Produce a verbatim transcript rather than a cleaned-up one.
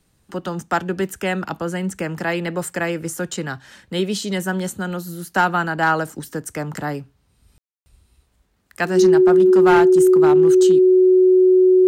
potom v Pardubickém a Plzeňském kraji nebo v kraji Vysočina. Nejvyšší nezaměstnanost zůstává nadále v Ústeckém kraji. Kateřina Pavlíková, tisková mluvčí